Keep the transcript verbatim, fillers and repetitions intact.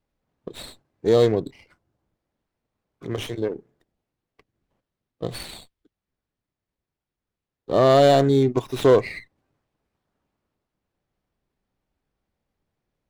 بس اي اي موديل، ماشين ليرنينج. بس آه يعني باختصار.